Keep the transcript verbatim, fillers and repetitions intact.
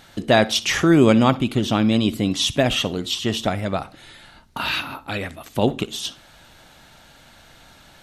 That's true, and not because I'm anything special. It's just I have a, I have a focus.